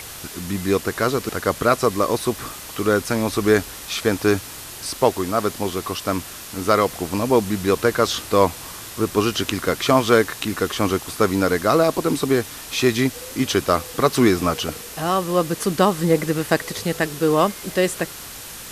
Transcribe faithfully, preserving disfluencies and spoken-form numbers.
bibliotekarza to taka praca dla osób, które cenią sobie święty spokój, nawet może kosztem zarobków, no bo bibliotekarz to wypożyczy kilka książek, kilka książek ustawi na regale, a potem sobie siedzi i czyta, pracuje znaczy. O, byłoby cudownie, gdyby faktycznie tak było. I to jest tak